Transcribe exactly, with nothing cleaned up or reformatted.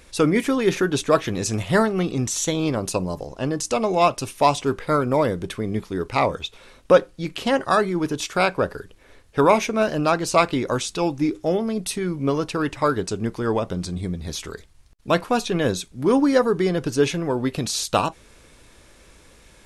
So mutually assured destruction is inherently insane on some level, and it's done a lot to foster paranoia between nuclear powers. But you can't argue with its track record. Hiroshima and Nagasaki are still the only two military targets of nuclear weapons in human history. My question is, will we ever be in a position where we can stop